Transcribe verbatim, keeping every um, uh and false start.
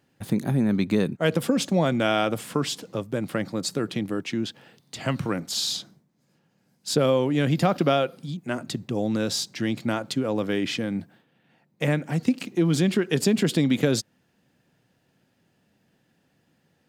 I think I think that'd be good. All right, the first one, uh, the first of Ben Franklin's thirteen virtues, temperance. So, you know, he talked about eat not to dullness, drink not to elevation. And I think it was inter- it's interesting because